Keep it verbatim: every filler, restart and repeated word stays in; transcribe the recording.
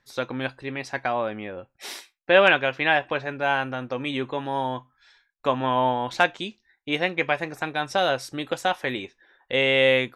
Se ha comido Scream y se ha cagado de miedo. Pero bueno, que al final después entran tanto Miyu como, como Saki y dicen que parecen que están cansadas. Miko está feliz. Eh,